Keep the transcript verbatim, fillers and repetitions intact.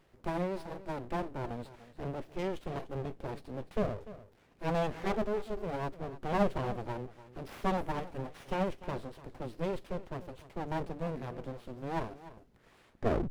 Bees ate their dead bodies and refused to let them be placed in the tomb. And the inhabitants of the earth will gloat over them and celebrate and exchange presents because these two prophets tormented the inhabitants of the earth.